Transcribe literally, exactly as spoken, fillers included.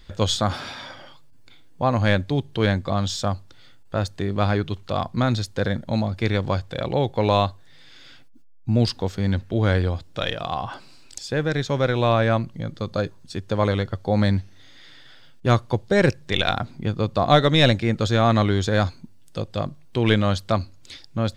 Tuossa vanhojen tuttujen kanssa päästiin vähän jututtaa Manchesterin omaa kirjanvaihtaja Loukolaa, Muskofin puheenjohtajaa Severi Soverilaa ja, ja tota, sitten Valioliigacomin Jaakko Perttilää. Ja tota, aika mielenkiintoisia analyysejä tota, tuli noista, noista